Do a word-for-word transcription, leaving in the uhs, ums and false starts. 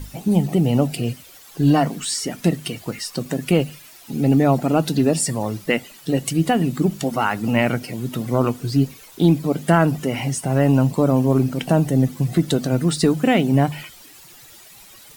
è niente meno che la Russia. Perché questo? Perché, me ne abbiamo parlato diverse volte, le attività del gruppo Wagner, che ha avuto un ruolo così importante e sta avendo ancora un ruolo importante nel conflitto tra Russia e Ucraina,